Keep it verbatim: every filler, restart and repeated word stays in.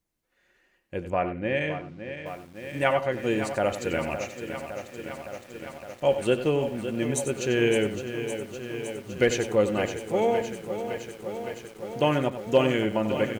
Едва ли не, няма как да изкараш целия мач. Обзето не мисля, че беше кой знае какво. Дони Ван де Бек